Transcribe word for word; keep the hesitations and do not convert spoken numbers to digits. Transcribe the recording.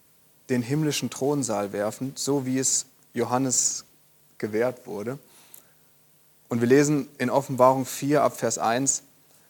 den himmlischen Thronsaal werfen, so wie es Johannes gewährt wurde. Und wir lesen in Offenbarung vier ab Vers eins,